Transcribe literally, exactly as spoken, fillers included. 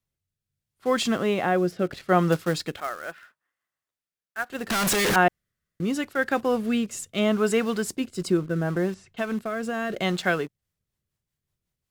Fortunately, I was hooked from the first guitar riff. After the concert, I did music for a couple of weeks and was able to speak to two of the members, Kevin Farzad and Charlie.